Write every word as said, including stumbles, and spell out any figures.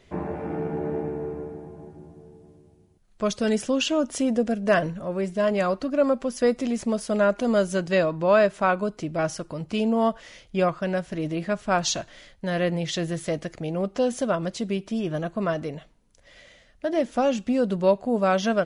Poštovani slušaoci, dobar dan. Ovo izdanje Autograma posvetili smo sonatama za dve oboje, fagot i basso continuo Johana Friedricha Fascha. Narednih šezdesetak minuta sa vama će biti Ivana Komadina. Mada je Fasch bio duboko uvažavan